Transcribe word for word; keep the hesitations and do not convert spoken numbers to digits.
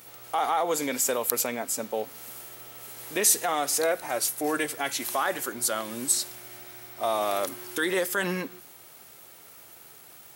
I, I wasn't going to settle for something that simple. This uh, setup has four different, actually five different zones, uh, three different